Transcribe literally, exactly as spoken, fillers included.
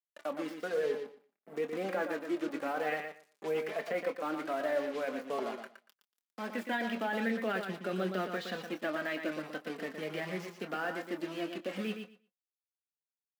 अब इस बेहतरीन कारकर्दगी जो दिखा रहा है वो एक अच्छा ही कप्तान दिखा रहा है, वो है मिसबाह उल हक। पाकिस्तान की पार्लियामेंट को आज मुकम्मल तौर पर शमसी तवानाई पर मुंतकिल कर दिया गया है, जिसके बाद इसे दुनिया की पहली